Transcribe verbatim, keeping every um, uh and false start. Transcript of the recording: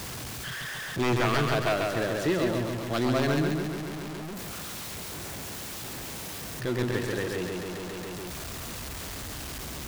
Ni la manca de aceleración. ¿O alguien va a ganar? Creo que tres, tres, seis.